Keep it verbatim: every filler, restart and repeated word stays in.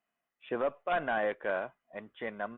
Shivappa Nayaka and Chennamma